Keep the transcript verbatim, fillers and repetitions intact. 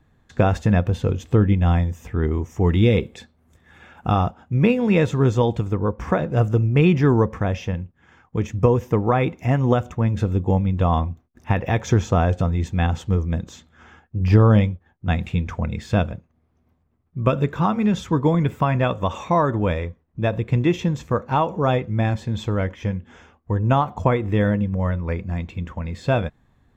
discussed in episodes thirty-nine through forty-eight. Uh, mainly as a result of the repre- of the major repression which both the right and left wings of the Kuomintang had exercised on these mass movements during nineteen twenty-seven. But the communists were going to find out the hard way that the conditions for outright mass insurrection were not quite there anymore in late nineteen twenty-seven.